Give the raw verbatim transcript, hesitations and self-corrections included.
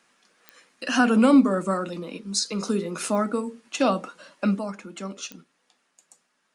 It had a number of early names, including Fargo, Chubb, and Bartow Junction.